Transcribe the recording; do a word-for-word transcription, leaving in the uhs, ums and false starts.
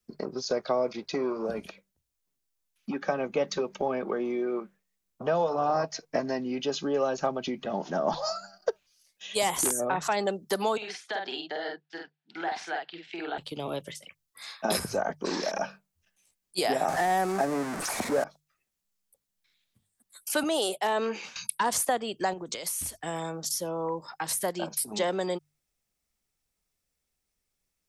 the psychology too, like you kind of get to a point where you know a lot and then you just realize how much you don't know. Yes, you know? I find them, the more you study, the, the less like you feel like you know everything. Exactly, yeah. Yeah. yeah. Um, I mean, yeah. For me, um, I've studied languages. Um, so I've studied Absolutely. German and